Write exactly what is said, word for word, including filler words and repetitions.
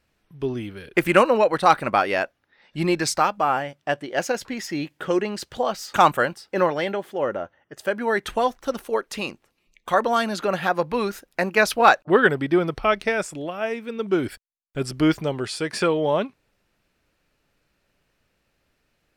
believe it. If you don't know what we're talking about yet, you need to stop by at the S S P C Coatings Plus Conference in Orlando, Florida. It's February twelfth to the fourteenth. Carboline is going to have a booth, and guess what? We're going to be doing the podcast live in the booth. That's booth number six oh one.